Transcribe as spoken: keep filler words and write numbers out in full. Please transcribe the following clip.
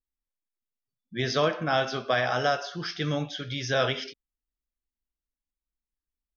Wir sollten also bei aller Zustimmung zu dieser Richtlinie